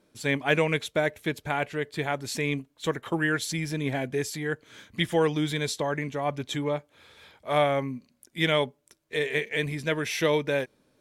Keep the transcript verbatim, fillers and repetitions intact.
Same. I don't expect Fitzpatrick to have the same sort of career season he had this year before losing his starting job to Tua. Um, you know, and he's never showed that